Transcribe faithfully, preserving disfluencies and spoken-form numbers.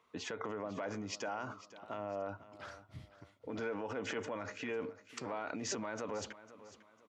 Ich glaube, wir waren beide nicht da. Äh, unter der Woche im Februar nach Kiel war nicht so meins, aber